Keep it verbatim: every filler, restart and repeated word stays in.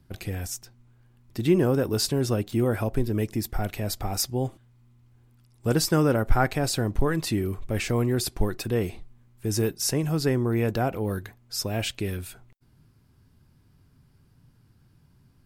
Podcast. Did you know that listeners like you are helping to make these podcasts possible? Let us know that our podcasts are important to you by showing your support today. Visit stjosemaria.org slash give.